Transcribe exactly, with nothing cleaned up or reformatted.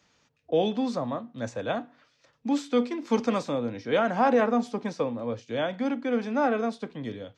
olduğu zaman mesela bu stalking fırtınasına dönüşüyor. Yani her yerden stalking salınmaya başlıyor. Yani görüp görebileceğin her yerden stalking geliyor.